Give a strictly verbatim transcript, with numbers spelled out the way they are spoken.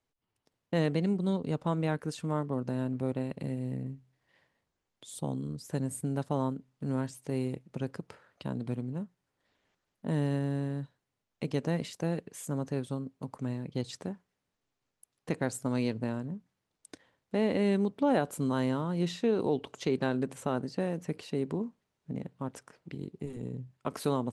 Ee, benim bunu yapan bir arkadaşım var bu arada, yani böyle e, son senesinde falan üniversiteyi bırakıp kendi bölümünü ee, Ege'de işte sinema televizyon okumaya geçti. Tekrar sınava girdi yani. Ve e, mutlu hayatından ya. Yaşı oldukça ilerledi sadece. Tek şey bu. Hani artık bir e, aksiyon alması